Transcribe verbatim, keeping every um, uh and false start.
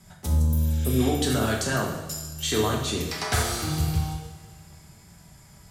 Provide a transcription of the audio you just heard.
When we walked in the hotel, she liked you.